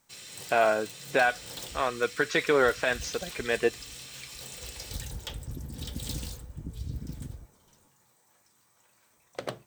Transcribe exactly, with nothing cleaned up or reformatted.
uh, that on the particular offense that I committed.